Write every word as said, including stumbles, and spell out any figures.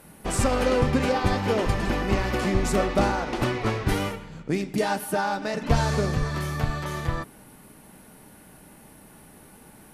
Sono ubriaco, mi ha chiuso il bar in piazza Mercato.